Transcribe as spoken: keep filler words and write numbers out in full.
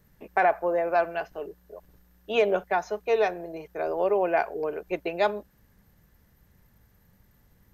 para poder dar una solución. Y en los casos que el administrador o, la, o el que tengan